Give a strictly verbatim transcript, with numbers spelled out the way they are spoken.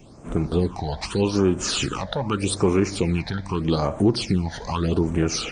W tym roku otworzyć, a to będzie z korzyścią nie tylko dla uczniów, ale również